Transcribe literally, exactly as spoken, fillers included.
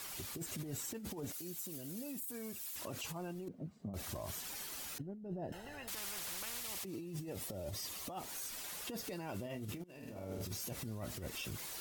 This can be as simple as eating a new food or trying a new exercise class. Remember that new endeavours may not be easy at first, but just getting out there and giving it a go is a step in the right direction.